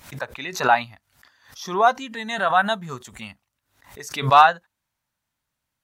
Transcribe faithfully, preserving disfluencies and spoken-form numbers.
तक के लिए चलाई हैं। शुरुआती ट्रेनें रवाना भी हो चुकी हैं। इसके बाद